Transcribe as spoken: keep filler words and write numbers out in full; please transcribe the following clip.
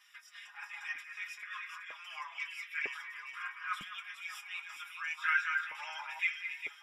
I think that it experience more when you finish. As we look at these things, the franchise overall, I think